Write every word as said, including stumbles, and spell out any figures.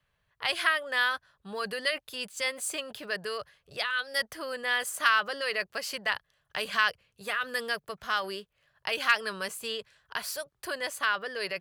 ꯑꯩꯍꯥꯛꯅ modular kitchen ꯁꯤꯡꯈꯤꯕꯗꯨ ꯌꯥꯝꯅ ꯊꯨꯅ ꯁꯥꯕ ꯂꯣꯏꯔꯛꯄꯁꯤꯗ ꯑꯩꯍꯥꯛ ꯌꯥꯝꯅ ꯉꯛꯄ ꯐꯥꯎꯏ ꯫ ꯑꯩꯍꯥꯛꯅ ꯃꯁꯤ ꯑꯁꯨꯛ ꯊꯨꯅ ꯁꯥꯕ ꯂꯣꯏꯔꯛ